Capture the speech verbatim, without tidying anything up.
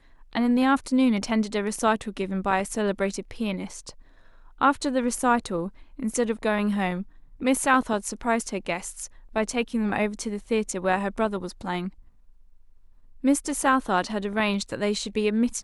and in the afternoon attended a recital given by a celebrated pianist. After the recital, instead of going home, Miss Southard surprised her guests by taking them over to the theatre where her brother was playing. Mister Southard had arranged that they should be admitted